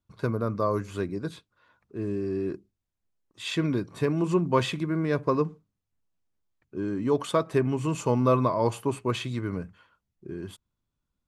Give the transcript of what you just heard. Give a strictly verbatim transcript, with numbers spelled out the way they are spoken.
Muhtemelen daha ucuza gelir. Ee, Şimdi Temmuz'un başı gibi mi yapalım? Ee, yoksa Temmuz'un sonlarına Ağustos başı gibi mi? Ee,